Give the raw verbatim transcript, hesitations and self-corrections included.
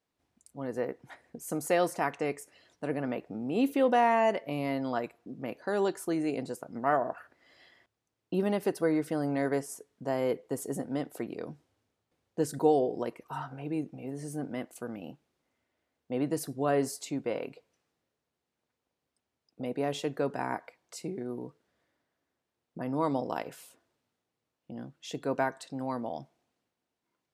what is it? Some sales tactics that are going to make me feel bad and like make her look sleazy and just like, brr. Even if it's where you're feeling nervous that this isn't meant for you, this goal, like, oh, maybe, maybe this isn't meant for me. Maybe this was too big. Maybe I should go back to my normal life, you know, should go back to normal.